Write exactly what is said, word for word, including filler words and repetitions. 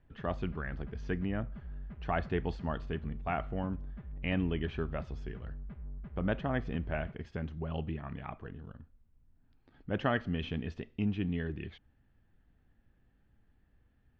trusted brands like the Signia, Tri-Staple Smart Stapling Platform, and LigaSure Vessel Sealer. But Medtronic's impact extends well beyond the operating room. Medtronic's mission is to engineer the